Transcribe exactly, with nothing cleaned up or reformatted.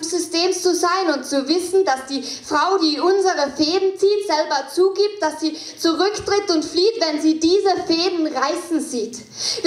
Systems zu sein und zu wissen, dass die Frau, die unsere Fäden zieht, selber zugibt, dass sie zurücktritt und flieht, wenn sie diese Fäden reißen sieht.